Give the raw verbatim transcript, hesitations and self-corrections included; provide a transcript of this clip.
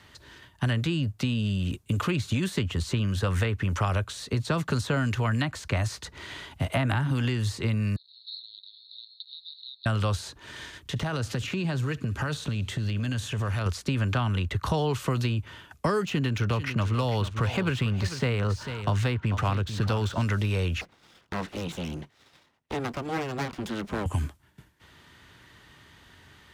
And indeed, the increased usage, it seems, of vaping products, it's of concern to our next guest, uh, Emma, who lives in... us to tell us that she has written personally to the Minister for Health, Stephen Donnelly, to call for the urgent introduction of laws prohibiting the sale of vaping products to those under the age of eighteen. Emma, good morning and welcome to the programme.